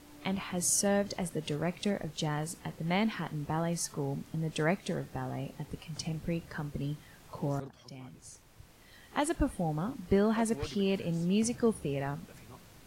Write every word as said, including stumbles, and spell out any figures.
and has served as the director of jazz at the Manhattan Ballet School and the director of ballet at the Contemporary Company Corps of Dance. As a performer, Bill has appeared in musical theatre,